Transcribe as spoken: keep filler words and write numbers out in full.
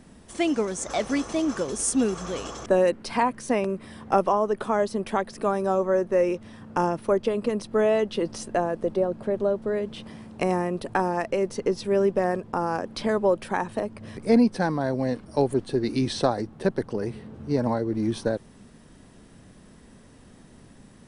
Fingers, everything goes smoothly. The taxing of all the cars and trucks going over the uh, Fort Jenkins Bridge, it's uh, the Dale Cridlow Bridge, and uh, it's, it's really been uh, terrible traffic. Anytime I went over to the east side, typically, you know, I would use that